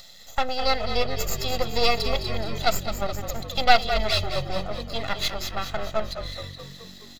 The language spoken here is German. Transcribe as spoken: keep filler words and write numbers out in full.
Familien- und Lebensstil gewählt, die mitten im Festen sind und Kinder, die eine Schule gehen und die einen Abschluss machen und